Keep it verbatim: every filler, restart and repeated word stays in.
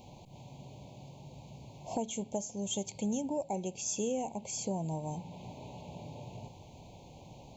хочу послушать книгу алексея аксенова